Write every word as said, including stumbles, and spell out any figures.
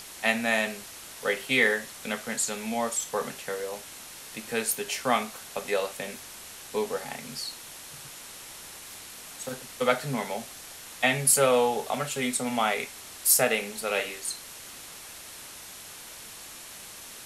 And then right here, I'm going to print some more support material because the trunk of the elephant overhangs. So I can go back to normal. And so I'm going to show you some of my settings that I use.